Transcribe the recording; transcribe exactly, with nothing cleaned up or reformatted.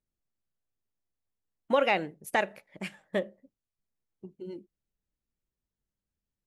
Morgan Stark.